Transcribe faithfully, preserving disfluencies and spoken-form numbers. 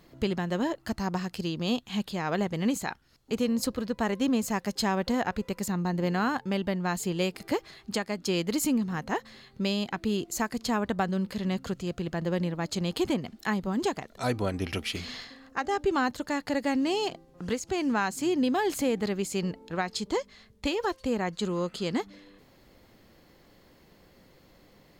පිළිබඳව කතාබහ කිරීමේ හැකියාව ලැබෙන නිසා. ඉතින් සුපුරුදු පරිදි මේ සාකච්ඡාවට අපිත් එක්ක සම්බන්ධ වෙනවා මෙල්බන් වාසී ලේඛක ජගත් ජයද්‍රිසිංහ මහතා. මේ අපි සාකච්ඡාවට බඳුන් කරන කෘතිය පිළිබඳව නිර්වචනය කෙරෙන්න. ආයිබෝන් ජගත්. ආයිබෝන් දිල්රුක්ෂි. අද අපි මාතෘකා කරගන්නේ බ්‍රිස්බේන් වාසී නිමල් සේදර විසින් රචිත තේවත්තේ රජ්ජුරුවෝ කියන